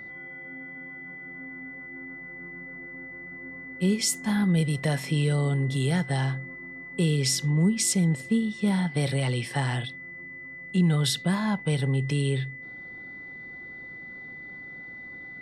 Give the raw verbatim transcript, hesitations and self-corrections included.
Esta meditación guiada es muy sencilla de realizar y nos va a permitir